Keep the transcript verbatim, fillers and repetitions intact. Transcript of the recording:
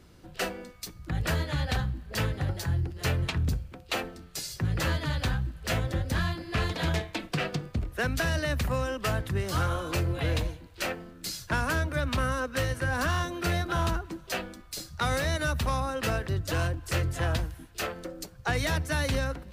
Them belly full but we hungry. A hungry mob is a hungry mob. A rain a fall but the dirty tough. A yatta yuck